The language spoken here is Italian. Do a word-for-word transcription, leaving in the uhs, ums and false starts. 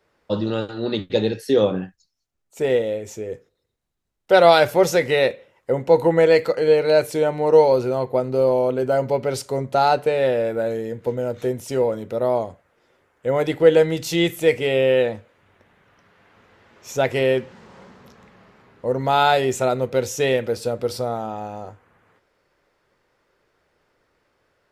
o di un'unica direzione. Sì, sì. Però è forse che è un po' come le, co- le relazioni amorose, no? Quando le dai un po' per scontate, dai un po' meno attenzioni, però è una di quelle amicizie che si sa che ormai saranno per sempre, se c'è una persona